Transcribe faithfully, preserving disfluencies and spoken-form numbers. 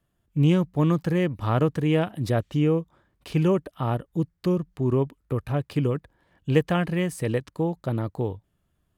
ᱱᱤᱭᱟᱹ ᱯᱚᱱᱚᱛ ᱨᱮ ᱵᱷᱟᱨᱚᱛ ᱨᱮᱭᱟᱜ ᱡᱟᱹᱛᱤᱭᱟᱹᱨᱤ ᱠᱷᱮᱞᱚᱸᱰ ᱟᱨ ᱩᱛᱛᱚᱨᱼᱯᱩᱨᱩᱵ ᱴᱚᱴᱷᱟ ᱠᱷᱮᱞᱚᱸᱰ ᱞᱮᱛᱟᱲ ᱨᱮ ᱥᱮᱞᱮᱫ ᱠᱚ ᱠᱟᱱᱟ ᱠᱚ ᱾